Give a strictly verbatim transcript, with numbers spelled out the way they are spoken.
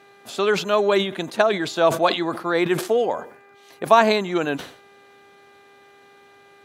So there's no way you can tell yourself what you were created for. If I hand you an